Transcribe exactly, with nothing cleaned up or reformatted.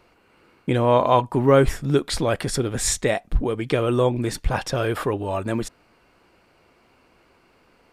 you know, our, our growth looks like a sort of a step where we go along this plateau for a while, and then we